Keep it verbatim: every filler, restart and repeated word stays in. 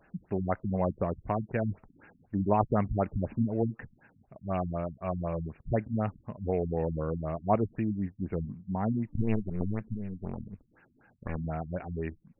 the Locked On White Sox podcast, the Locked On Podcast Network, uh, uh, Tegna, or, or uh, Odyssey. These, these are my teams and my teams. And uh, I,